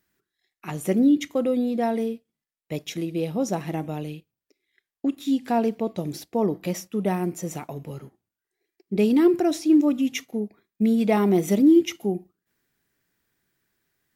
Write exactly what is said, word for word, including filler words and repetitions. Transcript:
A zrníčko do ní dali, pečlivě ho zahrabali. Utíkali potom spolu ke studánce za oboru. Dej nám prosím vodičku, my jí dáme zrníčku.